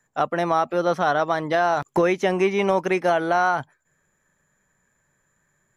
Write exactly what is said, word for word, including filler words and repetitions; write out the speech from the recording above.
ਆਪਣੇ ਮਾਪਿਓ ਦਾ ਸਹਾਰਾ ਬਣ ਜਾ, ਕੋਈ ਚੰਗੀ ਜੀ ਨੌਕਰੀ ਕਰ ਲਾ।